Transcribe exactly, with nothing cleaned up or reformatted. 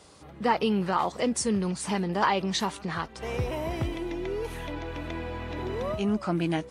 da Ingwer auch entzündungshemmende Eigenschaften hat. In Kombination